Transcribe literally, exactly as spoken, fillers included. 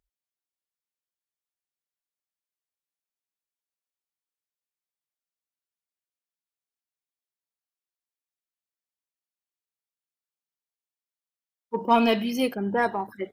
Faut pas en abuser comme d'hab, en fait.